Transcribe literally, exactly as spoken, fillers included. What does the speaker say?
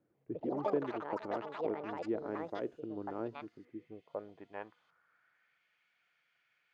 Durch die Umstände des Vertrags wollten wir einen weiteren Monarchen von diesem Kontinent